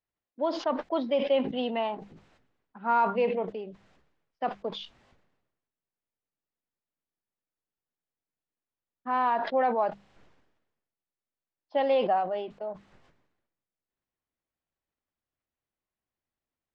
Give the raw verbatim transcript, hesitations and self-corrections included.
वो सब कुछ देते हैं फ्री में। हाँ, वे प्रोटीन, सब कुछ। हाँ, थोड़ा बहुत चलेगा, वही तो।